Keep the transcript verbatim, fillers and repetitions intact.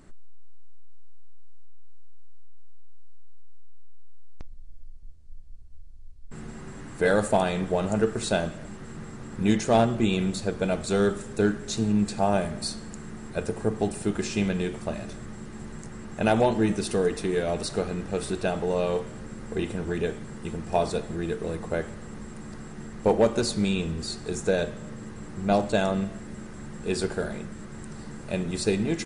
Verifying one hundred percent. Neutron beams have been observed thirteen times at the crippled Fukushima nuke plant. And I won't read the story to you, I'll just go ahead and post it down below, or you can read it, you can pause it and read it really quick. But what this means is that meltdown is occurring. And you say neutron